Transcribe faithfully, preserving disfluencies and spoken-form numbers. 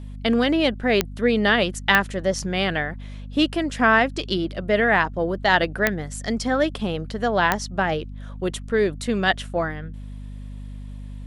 And when he had prayed three nights after this manner, he contrived to eat a bitter apple without a grimace until he came to the last bite, which proved too much for him.